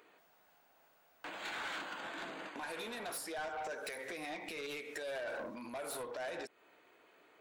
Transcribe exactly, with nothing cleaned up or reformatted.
माहिरीन नफ्सियात कहते हैं कि एक मर्ज होता है